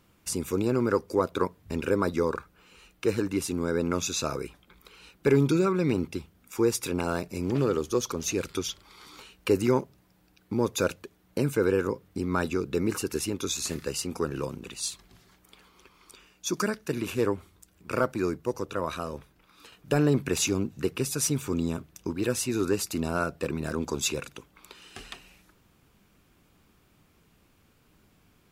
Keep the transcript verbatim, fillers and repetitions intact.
Sinfonía número cuatro en re mayor, que es el diecinueve, no se sabe. Pero indudablemente fue estrenada en uno de los dos conciertos que dio Mozart en febrero y mayo de mil setecientos sesenta y cinco en Londres. Su carácter ligero, rápido y poco trabajado dan la impresión de que esta sinfonía hubiera sido destinada a terminar un concierto.